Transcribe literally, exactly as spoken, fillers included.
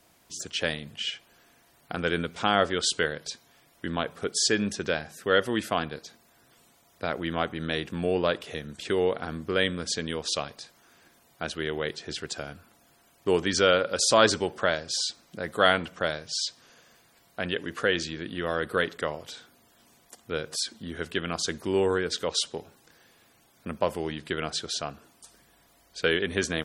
to change, and that in the power of your Spirit we might put sin to death wherever we find it, that we might be made more like him, pure and blameless in your sight, as we await his return. Lord, these are, are sizable prayers, they're grand prayers, and yet we praise you that you are a great God, that you have given us a glorious gospel, and above all, you've given us your Son. So in his name,